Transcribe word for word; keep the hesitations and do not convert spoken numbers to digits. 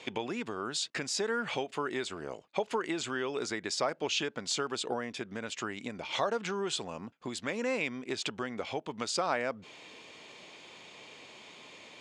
Believers, consider Hope for Israel. Hope for Israel is a discipleship and service-oriented ministry in the heart of Jerusalem, whose main aim is to bring the hope of Messiah